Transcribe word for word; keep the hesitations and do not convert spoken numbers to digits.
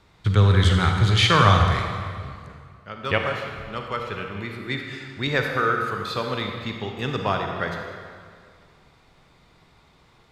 abilities or not, because it sure ought to be. Uh, no yep. question, no question. And we've, we've, we have heard from so many people in the body of Christ,